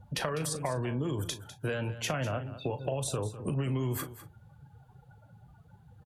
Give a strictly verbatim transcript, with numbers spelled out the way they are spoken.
tariffs are removed, then China will also remove